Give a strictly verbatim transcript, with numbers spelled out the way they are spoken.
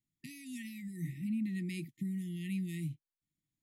Oh, whatever. I needed to make Pruno anyway.